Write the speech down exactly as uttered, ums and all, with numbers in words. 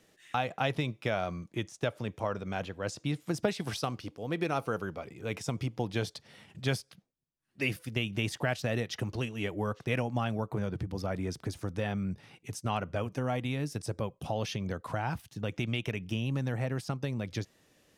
I, I think um, it's definitely part of the magic recipe, especially for some people. Maybe not for everybody. Like some people just just they they they scratch that itch completely at work. They don't mind working with other people's ideas because for them, it's not about their ideas. It's about polishing their craft. Like they make it a game in their head or something. Like just